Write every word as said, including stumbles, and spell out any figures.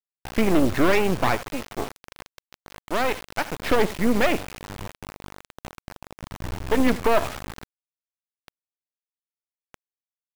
feeling drained by people. Right? That's a choice you make. Then you've got